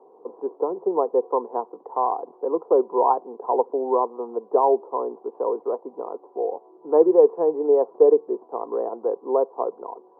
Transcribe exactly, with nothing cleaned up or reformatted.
just don't seem like they're from House of Cards. They look so bright and colourful rather than the dull tones the show is recognised for. Maybe they're changing the aesthetic this time around, but let's hope not.